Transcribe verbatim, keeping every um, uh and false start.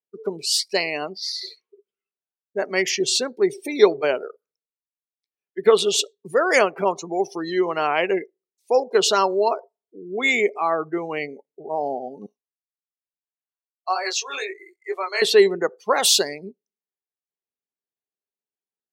circumstance that makes you simply feel better. Because it's very uncomfortable for you and I to focus on what we are doing wrong. Uh, it's really, if I may say, even depressing